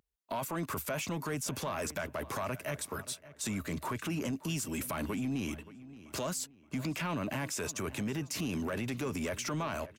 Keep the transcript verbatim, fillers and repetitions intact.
Offering professional-grade supplies backed by product experts so you can quickly and easily find what you need. Plus, you can count on access to a committed team ready to go the extra mile